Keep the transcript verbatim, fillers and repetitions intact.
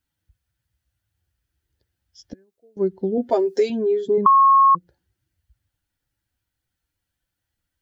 стрелковый клуб антей нижний новгород